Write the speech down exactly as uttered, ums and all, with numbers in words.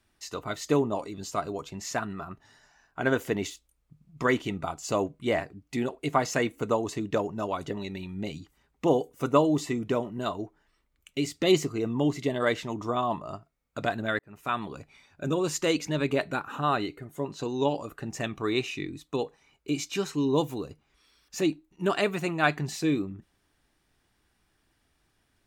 stuff. I've still not even started watching Sandman. I never finished Breaking Bad. So yeah, do not. If I say for those who don't know, I generally mean me. But for those who don't know, it's basically a multi-generational drama about an American family. And though the stakes never get that high, it confronts a lot of contemporary issues. But it's just lovely. See, not everything I consume